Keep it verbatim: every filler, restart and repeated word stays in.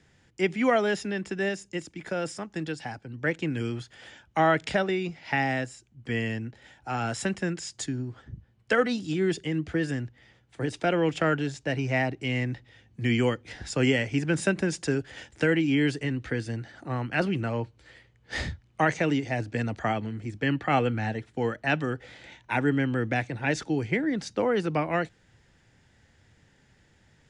If you are listening to this, it's because something just happened. Breaking news. R. Kelly has been uh, sentenced to thirty years in prison for his federal charges that he had in New York. So, yeah, he's been sentenced to thirty years in prison. Um, as we know, R. Kelly has been a problem. He's been problematic forever. I remember back in high school hearing stories about R.